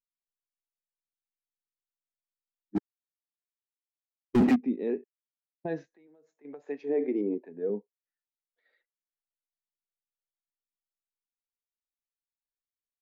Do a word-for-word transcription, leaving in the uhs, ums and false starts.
É, mas tem, umas, tem bastante regrinha, entendeu?